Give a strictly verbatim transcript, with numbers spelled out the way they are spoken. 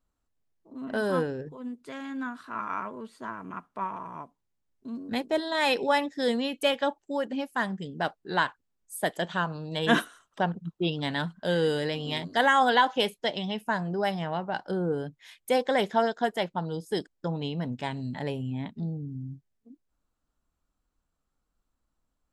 โอ้ยเอขอบคุอณเจ้นะคะอุตส่าห์มาปลอบอืม ไม่เป็นไรอ้วนคือนี่เจ๊ก็พูดให้ฟังถึงแบบหลักสัจธรรมในความเป็นจริงอะเนาะเอออะไรอืมเงี้ยก็เล่าเล่าเคสตัวเองให้ฟังด้วยไงว่าแบบเออเจ๊ก็เลยเข้าเข้าใจความรู้สึกตรงนี้เหมือนกันอะไรเงี้ยอืม